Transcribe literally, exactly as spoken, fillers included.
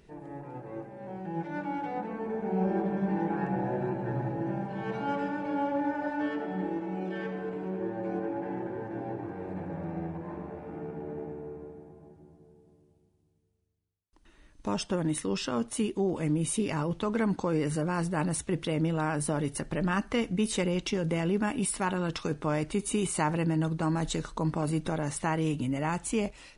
Poštovani slušaoci, u emisiji Autogram koju je za vas danas pripremila Zorica Premate, bit će reči o delima i stvaralačkoj poetici savremenog domaćeg kompozitora starije generacije